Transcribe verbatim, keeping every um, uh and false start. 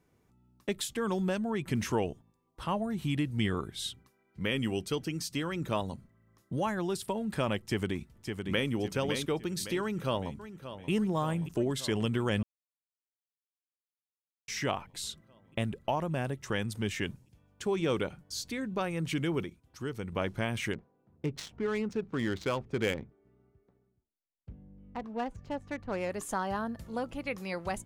external memory control, power heated mirrors, manual tilting steering column, wireless phone connectivity, manual telescoping steering column, inline four-cylinder engine, shocks, and automatic transmission. Toyota, steered by ingenuity, driven by passion. Experience it for yourself today. At Westchester Toyota Scion, located near West